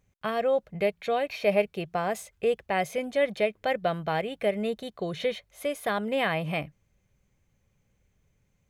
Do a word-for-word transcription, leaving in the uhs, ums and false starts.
आरोप डेट्रॉइट शहर के पास एक पैसेंजर जेट पर बमबारी करने की कोशिश से सामने आए हैं।